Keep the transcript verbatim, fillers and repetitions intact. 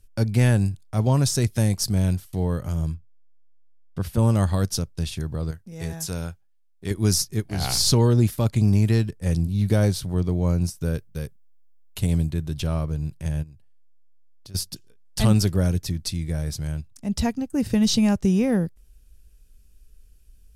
again, I want to say thanks, man, for um for filling our hearts up this year, brother. Yeah. It's uh it was it was yeah. sorely fucking needed, and you guys were the ones that that came and did the job, and and just tons and, of gratitude to you guys, man. And technically finishing out the year